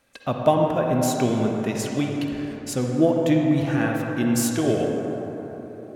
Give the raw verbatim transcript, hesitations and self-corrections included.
A bumper instalment this week. So what do we have in store?